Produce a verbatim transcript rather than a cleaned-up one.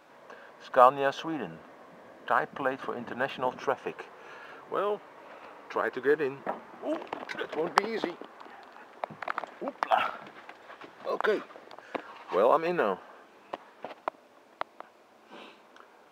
Scania Sweden. Type plate for international traffic. Well, try to get in. Ooh, that won't be easy. Oopla. Okay. Well, I'm in now.